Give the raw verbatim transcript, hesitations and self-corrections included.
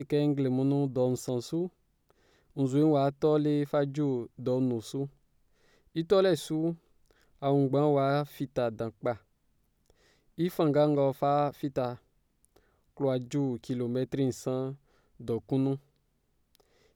Ikeng lemunu don sonsu nzuing wa toli faju don nusu. Itɔlɛsu ahungbã wa fita dan kpa. Ifanganga fa fita kloa ju kilometri nsã dɔ kunu.